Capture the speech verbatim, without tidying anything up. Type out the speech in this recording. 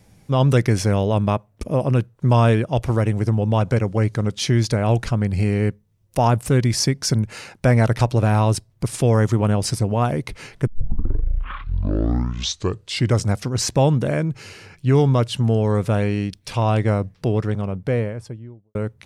I'm the gazelle. I'm up on a, my operating rhythm or my better week on a Tuesday. I'll come in here five thirty-six and bang out a couple of hours before everyone else is awake. That she doesn't have to respond then. You're much more of a tiger bordering on a bear, so you'll work